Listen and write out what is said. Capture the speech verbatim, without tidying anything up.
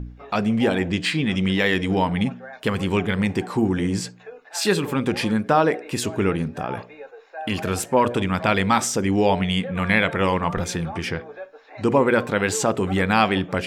ad inviare decine di migliaia di uomini, chiamati volgarmente coolies, sia sul fronte occidentale che su quello orientale. Il trasporto di una tale massa di uomini non era però un'opera semplice. Dopo aver attraversato via nave il Pacifico